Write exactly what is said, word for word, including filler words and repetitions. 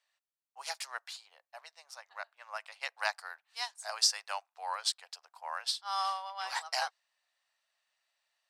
we have to repeat it. Everything's like, rep, you know, like a hit record. Yes. I always say, don't bore us, get to the chorus. Oh, I you love ha- that.